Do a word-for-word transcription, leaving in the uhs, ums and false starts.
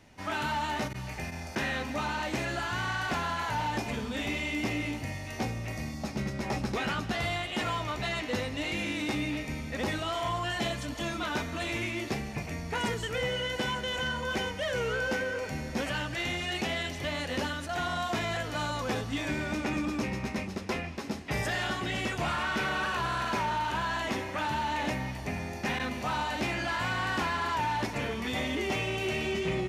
And why you lied to me when I'm begging on my bended knee, if you'll only listen to my pleas, 'cause it's really nothing I wanna do, 'cause I'm really getting steady, I'm so in love with you. Tell me why you cried and why you lied to me.